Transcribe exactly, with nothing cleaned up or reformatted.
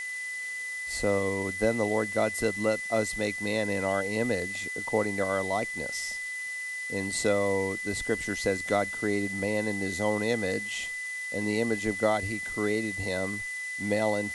So then the Lord God said, let us make man in our image according to our likeness. And so the scripture says God created man in his own image. In the image of God he created him, male and